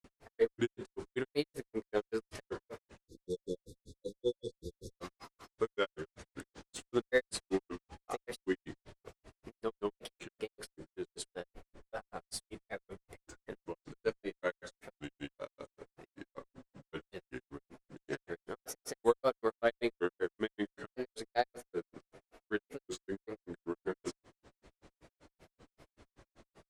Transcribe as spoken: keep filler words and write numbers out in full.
I we don't need to compare this the next one, we don't know what your gangster business, but perhaps we have a definitely we're we're fighting for maybe there's a guy with the ridiculous thing.